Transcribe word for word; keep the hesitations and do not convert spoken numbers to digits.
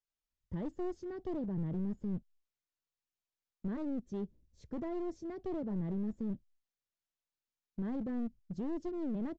体操しなければなりません。毎日宿題をしなければなりません。毎晩じゅうじに寝なければ